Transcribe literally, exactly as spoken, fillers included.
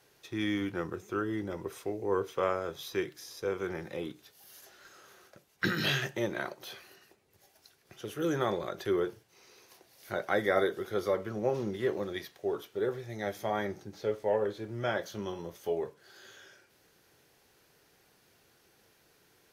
two, number three, number four, five, six, seven, and eight. And out. So it's really not a lot to it. I, I got it because I've been wanting to get one of these ports, but everything I find so far is a maximum of four.